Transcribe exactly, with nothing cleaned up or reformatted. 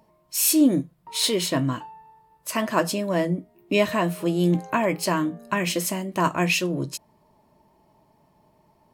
信是什么？参考经文约翰福音二章二十三到二十五节。